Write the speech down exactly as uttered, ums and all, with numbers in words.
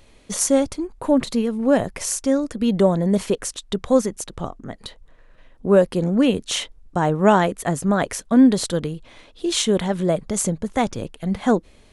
A certain quantity of work still to be done in the fixed deposits department, work in which, by rights as Mike's understudy, he should have lent a sympathetic and helpful